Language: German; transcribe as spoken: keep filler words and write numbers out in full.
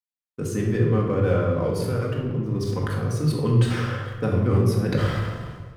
Das sehen wir immer bei der Auswertung unseres Podcastes und da haben wir uns seit